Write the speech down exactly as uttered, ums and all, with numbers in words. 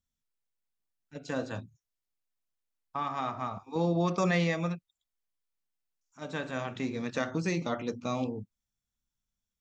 अच्छा अच्छा। हाँ हाँ हाँ, वो वो तो नहीं है मतलब। अच्छा अच्छा, हाँ ठीक है, मैं चाकू से ही काट लेता हूँ।